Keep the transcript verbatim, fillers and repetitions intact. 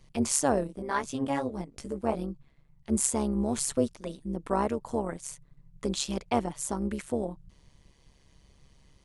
And so the nightingale went to the wedding and sang more sweetly in the bridal chorus than she had ever sung before.